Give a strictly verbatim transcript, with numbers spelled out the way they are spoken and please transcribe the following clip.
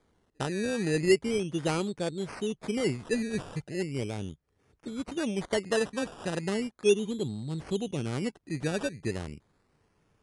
तन्नू मौलियती इंतजाम करने से चुने मिलान तो इतने मुस्तकबिल में कार्रवाई करी हुई मंसूबों बनाने की इजाजत दिलानी